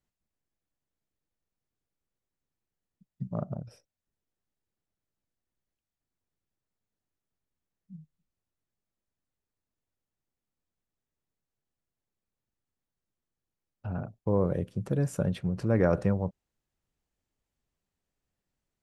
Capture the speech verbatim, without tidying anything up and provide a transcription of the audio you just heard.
Mas, ah, pô, é que interessante, muito legal. Tenho